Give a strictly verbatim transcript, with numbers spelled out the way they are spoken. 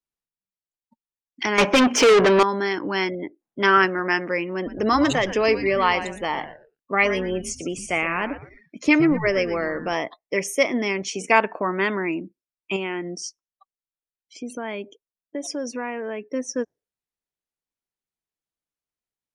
And I think too, the moment when, now I'm remembering, when the moment that Joy realizes that Riley needs to be sad, I can't remember where they were, but they're sitting there and she's got a core memory and she's like, this was Riley, like this was